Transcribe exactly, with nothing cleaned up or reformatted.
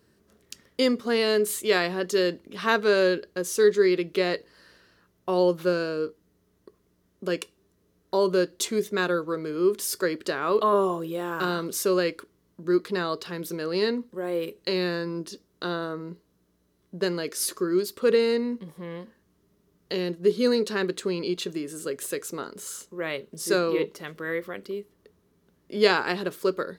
implants. Yeah, I had to have a, a surgery to get all the, like, all the tooth matter removed, scraped out. Oh, yeah. Um, so, like, root canal times a million. Right. And um, then, like, screws put in. Mm-hmm. And the healing time between each of these is, like, six months. Right. So, so you had temporary front teeth? Yeah, I had a flipper.